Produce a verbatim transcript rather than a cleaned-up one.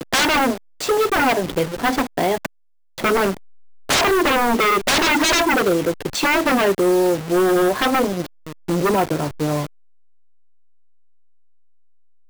다른 취미생활은 계속 하셨어요? 저는 사람들, 다른 사람들의 이렇게 취미생활도 뭐 하는지 궁금하더라고요.